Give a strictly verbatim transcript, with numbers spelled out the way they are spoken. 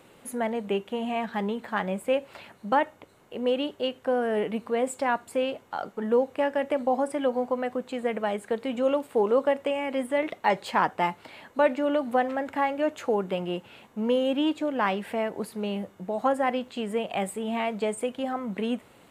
मैंने देखे हैं हनी खाने से, बट मेरी एक रिक्वेस्ट है आपसे, लोग क्या करते हैं, बहुत से लोगों को मैं कुछ चीज़ एडवाइस करती हूँ, जो लोग फॉलो करते हैं रिज़ल्ट अच्छा आता है, बट जो लोग वन मंथ खाएंगे और छोड़ देंगे। मेरी जो लाइफ है उसमें बहुत सारी चीज़ें ऐसी हैं, जैसे कि हम ब्रीथ